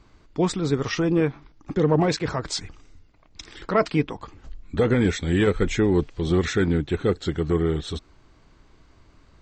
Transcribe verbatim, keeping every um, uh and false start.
после завершения первомайских акций. Краткий итог. Да, конечно. Я хочу вот по завершению тех акций, которые состоялись